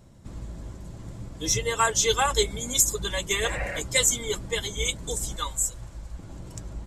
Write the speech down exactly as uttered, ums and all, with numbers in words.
Le général Gérard est ministre de la Guerre et Casimir Périer aux Finances.